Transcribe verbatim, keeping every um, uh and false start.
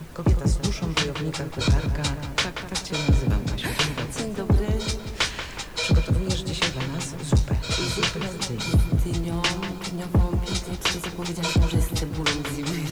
Kobieta z duszą, wojownika, kucharka. Tak, tak cię nazywam, Kasiu. Dzień dobry. Przygotowujesz dzisiaj dla nas zupę. Zupę z dynią. Dynią, dyniową, pięknie, czy zapowiedziałam, że jest cebulą z zimy.